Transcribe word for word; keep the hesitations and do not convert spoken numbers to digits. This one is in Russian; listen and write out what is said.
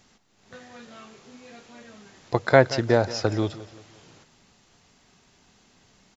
пока тебя салют